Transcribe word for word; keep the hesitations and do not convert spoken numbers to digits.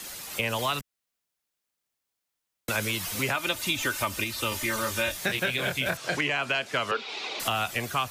And a lot of, I mean, we have enough t-shirt companies, so if you're a vet, making a t-shirt, we have that covered. Uh, and cost